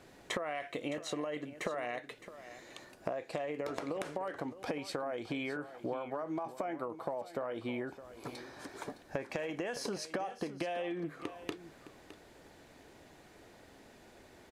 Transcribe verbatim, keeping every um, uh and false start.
track, insulated track. Okay, there's a little breaking piece right here where I'm rubbing my finger across right here. Okay, this has got to go